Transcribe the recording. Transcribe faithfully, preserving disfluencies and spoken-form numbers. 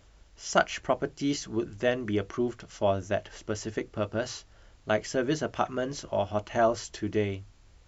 Such properties would then be approved for that specific purpose, like serviced apartments or hotels today.